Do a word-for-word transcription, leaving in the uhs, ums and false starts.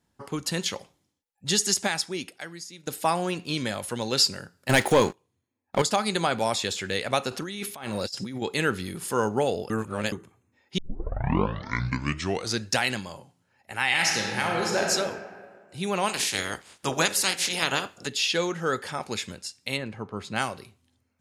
potential. Just this past week, I received the following email from a listener, and I quote, "I was talking to my boss yesterday about the three finalists we will interview for a role in a group. He individual as a dynamo, and I asked him, how is that so? He went on to share the website she had up that showed her accomplishments and her personality.